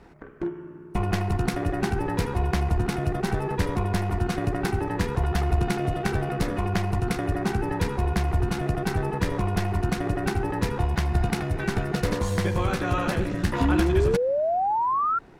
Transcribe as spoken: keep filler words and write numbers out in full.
Before I die, I need to do some